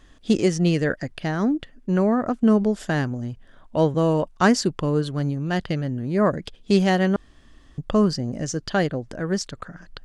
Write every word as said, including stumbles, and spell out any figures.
He is neither a count nor of noble family, although I suppose when you met him in New York he had an posing as a titled aristocrat.